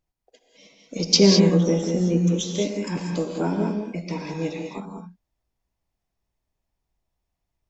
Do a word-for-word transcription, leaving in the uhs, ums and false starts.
Etxean gordetzen dituzte arto, baba eta gainerakoak.